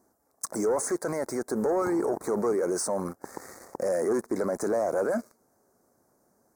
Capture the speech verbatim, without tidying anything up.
Jag flyttade ner till Göteborg och jag började som, eh, jag utbildade mig till lärare.